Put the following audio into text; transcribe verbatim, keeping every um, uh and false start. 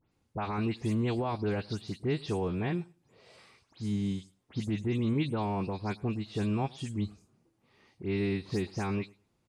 par un effet miroir de la société sur eux-mêmes qui, qui les délimite dans, dans un conditionnement subi. Et c'est un,